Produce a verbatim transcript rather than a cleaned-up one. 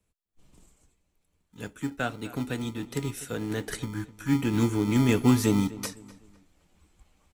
La plupart des compagnies de téléphone n'attribuent plus de nouveaux numéros Zénith.